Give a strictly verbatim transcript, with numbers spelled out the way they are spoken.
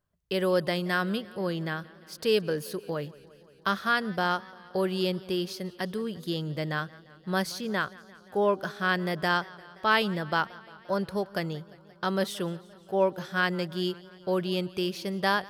aerodynamic ꯑꯣꯏꯅ ꯁ꯭ꯇꯦꯕꯜꯁꯨ ꯑꯣꯏ, ꯑꯍꯥꯟꯕ ꯑꯣꯔꯤꯌꯦꯟꯇꯦꯁꯟ ꯑꯗꯨ ꯌꯦꯡꯗꯅ ꯃꯁꯤꯅ ꯀꯣꯔꯛ ꯍꯥꯟꯅꯗ ꯄꯥꯏꯅꯕ ꯑꯣꯟꯊꯣꯛꯀꯅꯤ ꯑꯃꯁꯨꯡ ꯀꯣꯔꯛ ꯍꯥꯟꯅꯒꯤ ꯑꯣꯔꯤꯌꯦꯟꯇꯦꯁꯟꯗ